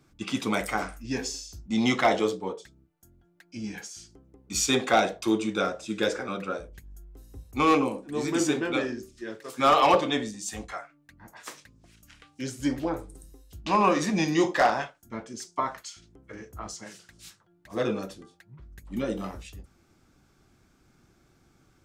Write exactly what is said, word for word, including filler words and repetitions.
The key to my car? Yes. The new car I just bought? Yes. The same car I told you that you guys cannot drive? No, no, no. no Is it maybe, the same maybe no. It's, yeah, no, I want to know if it's the same car. It's the one. No, no, is it the new car that is parked uh, outside? I'll let them know too. You know you don't have shame.